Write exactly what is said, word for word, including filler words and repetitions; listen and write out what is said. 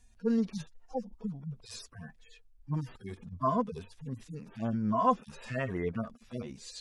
Colleagues helpful dispatch. One food barbers can think I'm marvellous hairy about the face.